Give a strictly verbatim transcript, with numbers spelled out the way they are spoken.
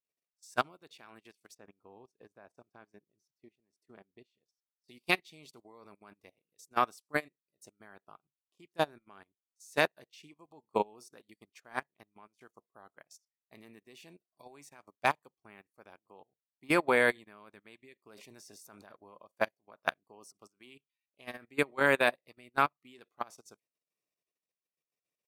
Some of the challenges for setting goals is that sometimes an institution is too ambitious. So you can't change the world in one day. It's not a sprint, it's a marathon. Keep that in mind. Set achievable goals that you can track and monitor for progress. And in addition, always have a backup plan for that goal. Be aware, you know, there may be a glitch in the system that will affect what that goal is supposed to be. And be aware that it may not be the process of